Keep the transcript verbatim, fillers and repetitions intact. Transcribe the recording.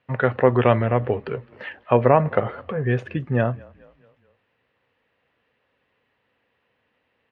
В рамках программы работы, а в рамках повестки дня.